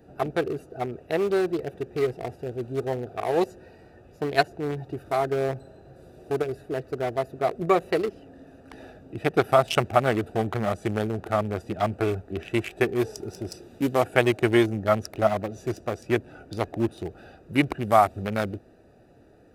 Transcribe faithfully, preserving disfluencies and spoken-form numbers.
Ampel ist am Ende, die F D P ist aus der Regierung raus. Zum Ersten die Frage, oder ist vielleicht sogar, war es sogar überfällig? Ich hätte fast Champagner getrunken, als die Meldung kam, dass die Ampel Geschichte ist. Es ist überfällig gewesen, ganz klar, aber es ist passiert, ist auch gut so. Wie im Privaten, wenn ein